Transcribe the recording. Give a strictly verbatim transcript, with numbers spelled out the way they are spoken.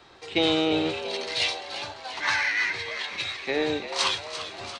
King. Okay.